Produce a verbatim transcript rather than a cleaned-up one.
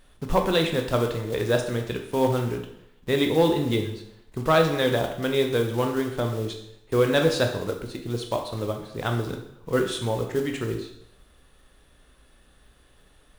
The population of Tabatinga is estimated at four hundred, nearly all Indians, comprising no doubt many of those wandering families who had never settled at particular spots on the banks of the Amazon or its smaller tributaries.